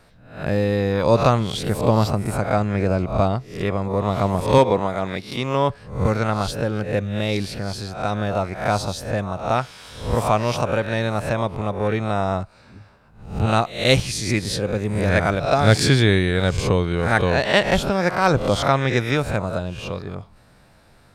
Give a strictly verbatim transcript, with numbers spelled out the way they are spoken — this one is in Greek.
Ε, όταν σκεφτόμασταν τι θα κάνουμε και τα λοιπά και είπαμε μπορούμε να κάνουμε αυτό, μπορούμε να κάνουμε εκείνο, μπορείτε να μας στέλνετε mails και να συζητάμε τα δικά σας θέματα. Προφανώς θα πρέπει να είναι ένα θέμα που να μπορεί να, να έχει συζήτηση, ρε παιδί μου, για δέκα λεπτά. Να αξίζει ένα επεισόδιο αυτό. Ε, έστω ένα δεκάλεπτο, ας κάνουμε και δύο θέματα ένα επεισόδιο.